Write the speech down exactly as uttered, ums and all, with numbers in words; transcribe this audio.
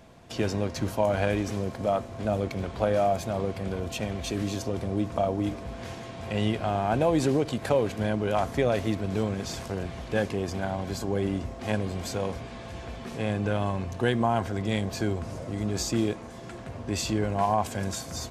He doesn't look too far ahead. He doesn't look about not looking to playoffs, not looking to championship. He's just looking week by week. And he, uh, I know he's a rookie coach, man, but I feel like he's been doing this for decades now, just the way he handles himself. And um, great mind for the game, too. You can just see it this year in our offense. It's